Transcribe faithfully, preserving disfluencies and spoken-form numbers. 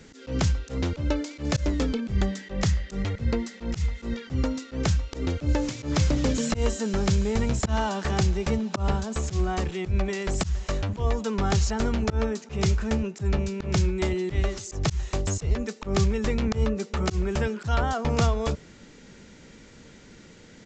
Сезімің менің саған деген басылар емес. Болды ма жаным өткен күндің елес. Сенді көңілдің, менді көңілдің қалауы.